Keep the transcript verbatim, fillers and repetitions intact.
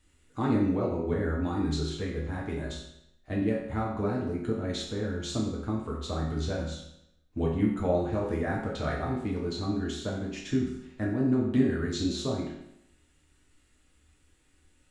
I am well aware mine is a state of happiness, and yet how gladly could I spare some of the comforts I possess. What you call healthy appetite I feel is hunger's savage tooth, and when no dinner is in sight,